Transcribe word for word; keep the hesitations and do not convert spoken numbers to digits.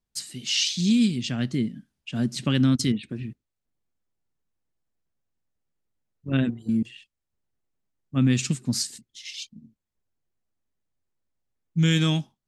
Ça fait chier, j'ai arrêté. J'ai arrêté, j'ai pas regardé en entier, j'ai pas vu. Ouais, mais, ouais, mais je trouve qu'on se fait chier. Mais non.